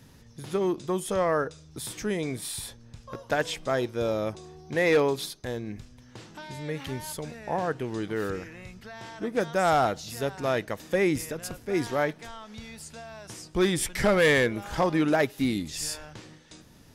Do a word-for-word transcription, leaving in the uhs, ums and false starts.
Those, those are strings attached by the nails, and he's making some art over there. Look at that. Is that like a face? That's a face, right? Please comment. How do you like these?